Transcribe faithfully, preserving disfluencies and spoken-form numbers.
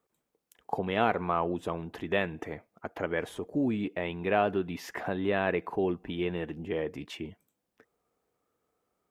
Come arma usa un tridente, attraverso cui è in grado di scagliare colpi energetici.